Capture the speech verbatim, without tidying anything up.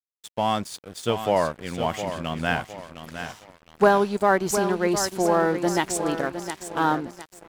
response so far in Washington on that? Well, you've already seen a race for the next leader. Um,